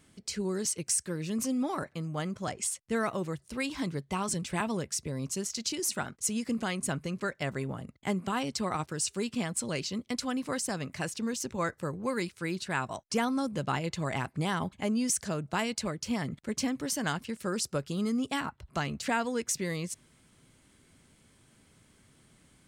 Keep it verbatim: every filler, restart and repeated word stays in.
Tours, excursions, and more in one place. There are over three hundred thousand travel experiences to choose from, so you can find something for everyone. And Viator offers free cancellation and twenty-four seven customer support for worry-free travel. Download the Viator app now and use code Viator ten for ten percent off your first booking in the app. Find travel experience.